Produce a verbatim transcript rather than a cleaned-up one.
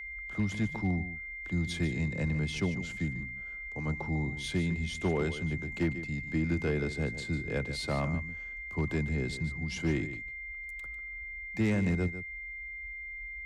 pludselig kunne blive til en animationsfilm, hvor man kunne se en historie, som ligger gemt i et billede, der ellers altid er det samme på den her sådan husvæg. Det er netop